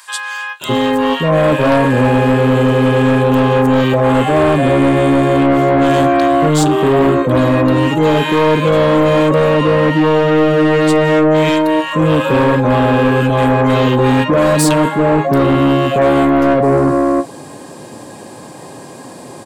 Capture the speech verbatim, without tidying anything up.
Importante recordar a Dios y con alma limpia me presentaré.